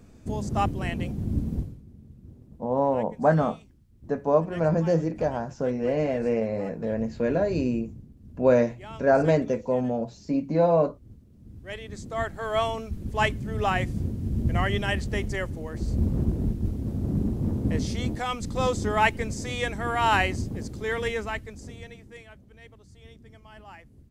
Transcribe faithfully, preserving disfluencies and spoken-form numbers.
full stop landing. Oh, bueno, te puedo primeramente decir que ajá, soy de, de, de Venezuela y pues realmente como sitio ready to start her own flight through life in our United States Air Force. As she comes closer, I can see in her eyes as clearly as I can see anything I've been able to see anything in my life.